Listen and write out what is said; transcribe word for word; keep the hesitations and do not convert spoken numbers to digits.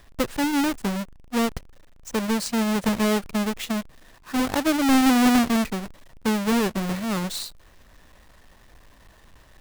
But from nothing, yet, said Lucian with an air of conviction, however the man and woman entered, they were in the house.